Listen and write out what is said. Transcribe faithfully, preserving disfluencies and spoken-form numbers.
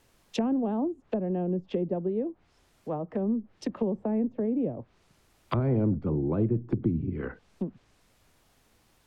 John Wells, better known as J W, welcome to Cool Science Radio. I am delighted to be here.